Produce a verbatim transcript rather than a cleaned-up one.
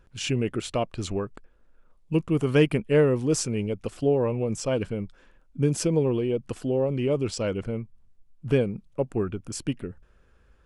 The shoemaker stopped his work, looked with a vacant air of listening at the floor on one side of him, then similarly at the floor on the other side of him, then upward at the speaker.